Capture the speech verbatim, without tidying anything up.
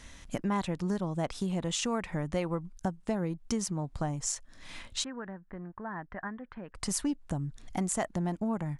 It mattered little that he had assured her they were a very dismal place. She would have been glad to undertake to sweep them and set them in order.